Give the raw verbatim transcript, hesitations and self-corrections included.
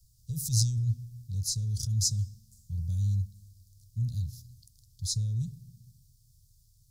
اف زيرو اللي تساوي خمسة وأربعين من ألف تساوي